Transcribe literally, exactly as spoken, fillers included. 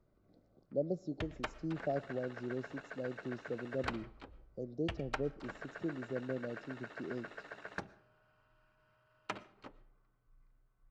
Number sequence is T five one zero six nine two seven W and date of birth is sixteenth December nineteen fifty-eight.